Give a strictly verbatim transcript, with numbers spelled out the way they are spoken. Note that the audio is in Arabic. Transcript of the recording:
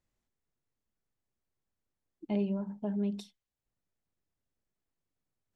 ايوه فهميكي.